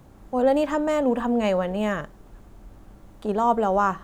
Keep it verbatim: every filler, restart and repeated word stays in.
โอ้ยแล้วนี่ถ้าแม่รู้ทำไงวะเนี่ยกี่รอบแล้ววะ